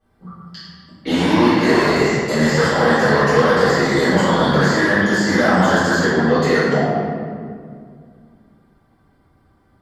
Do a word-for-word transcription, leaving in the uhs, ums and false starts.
Y eh, en este cuarenta y ocho horas decidiremos con el presidente si damos este segundo tiempo.